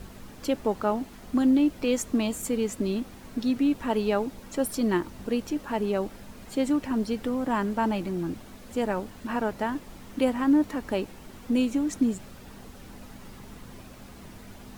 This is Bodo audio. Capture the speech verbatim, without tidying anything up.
चेपकआव मोननै टेस्ट मैच सिरिजनि गिबि फारिआव सचिनआ ब्रैथि फारिआव सेजौ थामजिद' रान बानायदोंमोन, जेराव भारतआ देरहानो थाखाय नैजौ स्निजि